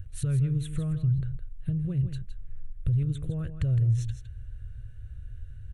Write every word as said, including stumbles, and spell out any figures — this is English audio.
So he was frightened and went, but he was quite dazed.